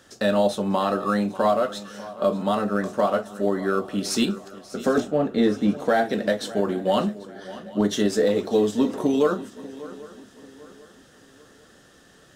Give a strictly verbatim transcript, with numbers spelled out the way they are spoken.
and also monitoring products, a monitoring product for your P C. The first one is the Kraken X forty-one, which is a closed loop cooler.